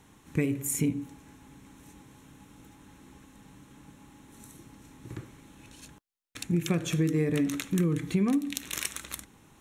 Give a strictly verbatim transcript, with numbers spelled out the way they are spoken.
pezzi. Vi faccio vedere l'ultimo.